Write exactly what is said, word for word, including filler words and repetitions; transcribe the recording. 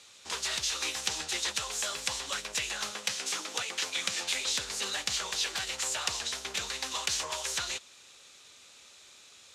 Potentially full digital cell phone-like data. Two-way communications, electromagnetic sound. Building launch for all cellular.